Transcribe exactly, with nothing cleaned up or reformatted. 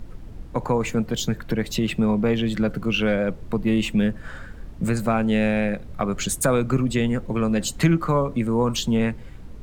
okołoświątecznych, które chcieliśmy obejrzeć, dlatego że podjęliśmy wyzwanie, aby przez cały grudzień oglądać tylko i wyłącznie